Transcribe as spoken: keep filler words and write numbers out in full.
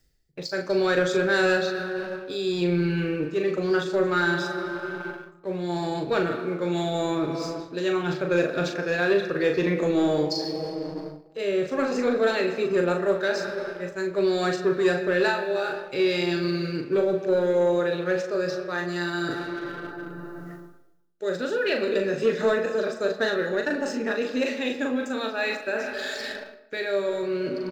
Están como erosionadas y mm, tienen como unas formas como, bueno, como le llaman las, catedra- las catedrales porque tienen como eh, formas así como si fueran edificios, las rocas que están como esculpidas por el agua. Em, luego por el resto de España, pues no sabría muy bien decir favoritas del resto de España porque como hay tantas en Galicia he ido mucho más a estas. Pero mm,